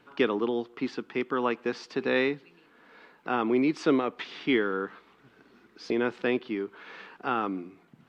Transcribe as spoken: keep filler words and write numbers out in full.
get a little piece of paper like this today. Um, we need some up here. Sina, thank you. Um,